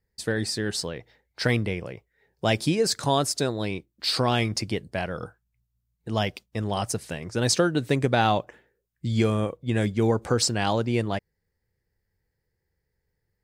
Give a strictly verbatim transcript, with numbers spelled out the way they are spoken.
very seriously. Train daily. Like, he is constantly trying to get better, like, in lots of things. And I started to think about your, you know, your personality and like